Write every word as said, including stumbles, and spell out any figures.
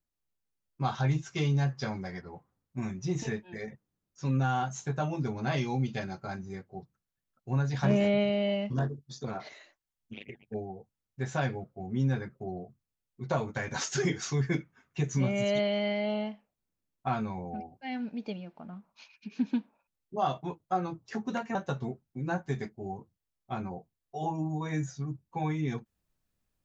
まあ、貼り付けになっちゃうんだけど、うん、人生っうん。て、そんな捨てたもんでもないよ、みたいな感じで、こう、同じ貼り付け、え同じ人が、こう、で、最後、こう、みんなでこう、歌を歌い出すという、そういう結ー、末。えあー、もう一の、回見てみようかな。まあ、うあの、曲だけあったとなってて、こう、あの、always look on you